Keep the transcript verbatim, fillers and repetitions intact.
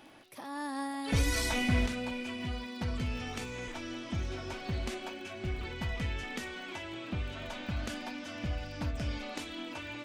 开始。